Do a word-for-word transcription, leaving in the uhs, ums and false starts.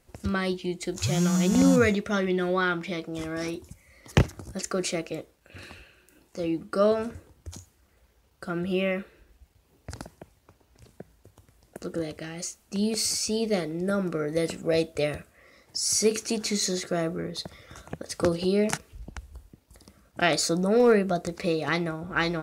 my YouTube channel, and you already probably know why I'm checking it, right? Let's go check it. There you go. Come here. Look at that, guys. Do you see that number that's right there? sixty-two subscribers. Let's go here. Alright, so don't worry about the pay. I know, I know.